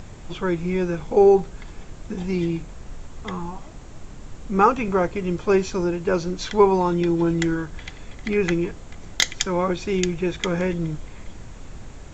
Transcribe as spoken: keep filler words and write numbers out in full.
right here that hold the uh, mounting bracket in place so that it doesn't swivel on you when you're using it. So obviously you just go ahead and